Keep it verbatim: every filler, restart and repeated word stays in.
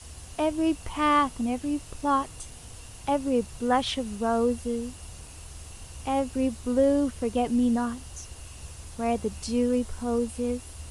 Every path and every plot, every blush of roses, every blue forget-me-not, where the dew reposes,